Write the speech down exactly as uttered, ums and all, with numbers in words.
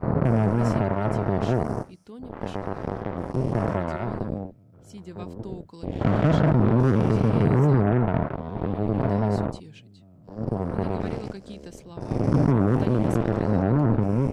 И Тоня пошла, сидя в авто около пытаясь утешить. Она говорила какие-то слова, Таня смотрела в окно.